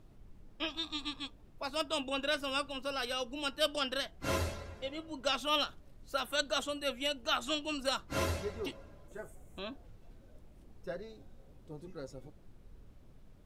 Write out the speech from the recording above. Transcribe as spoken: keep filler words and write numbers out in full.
Façon ton bon dresse, on va comme ça là, il y a augmenté bon dresse. Et puis pour garçon là, ça fait garçon devient garçon comme ça. Chef, hein? Tu as dit ton truc là, ça fait.